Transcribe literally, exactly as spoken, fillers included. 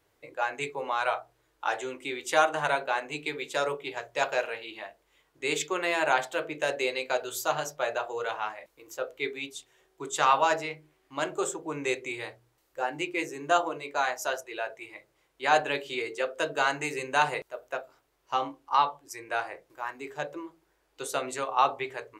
गांधी को मारा। आज उनकी विचारधारा गांधी के विचारों की हत्या कर रही है। देश को नया राष्ट्रपिता देने का दुस्साहस पैदा हो रहा है। इन सब के बीच कुछ आवाजें मन को सुकून देती है, गांधी के जिंदा होने का एहसास दिलाती है। याद रखिए, जब तक गांधी जिंदा है तब तक हम आप जिंदा है। गांधी खत्म तो समझो आप भी खत्म।